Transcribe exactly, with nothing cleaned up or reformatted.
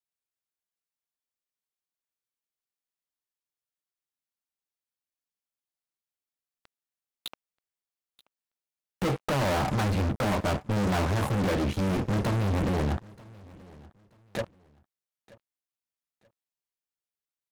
เกาะหมายถึงเกาะแบบมีเราแค่คนเดียวดิพี่ไม่ต้องมีคนอื่นนะ